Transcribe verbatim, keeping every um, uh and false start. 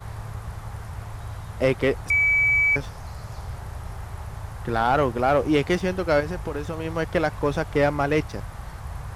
Es que, claro, claro. Y es que siento que a veces por eso mismo es que las cosas quedan mal hechas.